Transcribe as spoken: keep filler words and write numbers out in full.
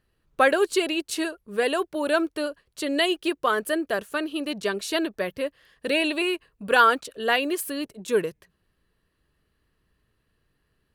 پڈوچیری چھِ ویلوپورم تہٕ چنئی کہِ پانژن طرفن ہٕنٛدِ جنکشنہٕ پٮ۪ٹھٕ ریلوے برانچ لائنہِ سۭتۍ جُڑِتھ۔